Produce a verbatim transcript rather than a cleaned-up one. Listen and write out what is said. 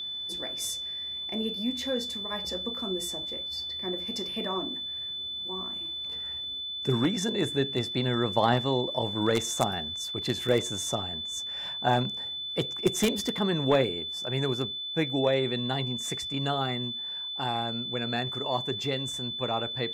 race, and yet you chose to write a book on this subject, to kind of hit it head on. Why? The reason is that there's been a revival of race science, which is racist science. Um, it, it seems to come in waves. I mean, there was a big wave in nineteen sixty-nine um, when a man called Arthur Jensen put out a paper